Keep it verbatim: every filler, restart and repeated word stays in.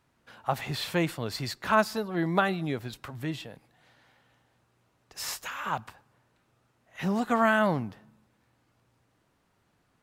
of his faithfulness. He's constantly reminding you of his provision. To stop and look around.